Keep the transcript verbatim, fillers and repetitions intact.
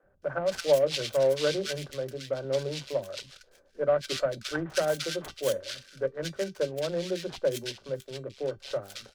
The house was, as already intimated, by no means large. It occupied three sides of a square, the entrance and one end of the stables making the fourth side.